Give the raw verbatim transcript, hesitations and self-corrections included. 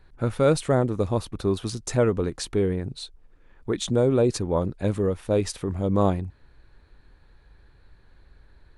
Her first round of the hospitals was a terrible experience, which no later one ever effaced from her mind.